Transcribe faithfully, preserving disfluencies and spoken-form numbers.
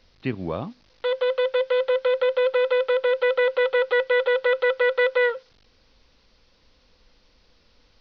Terroir.